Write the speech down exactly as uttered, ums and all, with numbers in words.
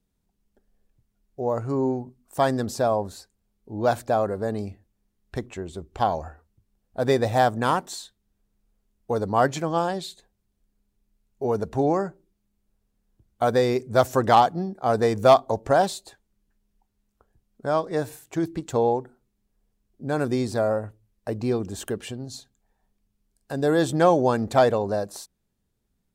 or who find themselves left out of any pictures of power? Are they the have-nots, or the marginalized, or the poor? Are they the forgotten? Are they the oppressed? Well, if truth be told, none of these are ideal descriptions, and there is no one title that's